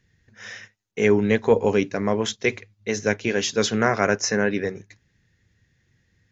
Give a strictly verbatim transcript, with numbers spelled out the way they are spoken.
Ehuneko hogeita hamabostek ez daki gaixotasuna garatzen ari denik.